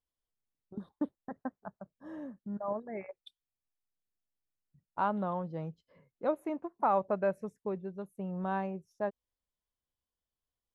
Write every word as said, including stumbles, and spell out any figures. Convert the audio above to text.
Não lê. Ah, não, gente. Eu sinto falta dessas coisas assim, mas